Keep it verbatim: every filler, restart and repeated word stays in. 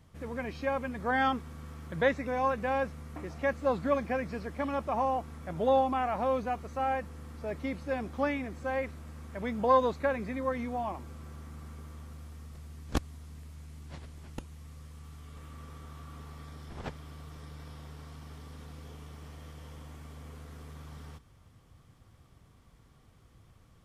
that we're going to shove in the ground, and basically all it does is catch those drilling cuttings as they're coming up the hole and blow them out a hose out the side, so it keeps them clean and safe, and we can blow those cuttings anywhere you want them.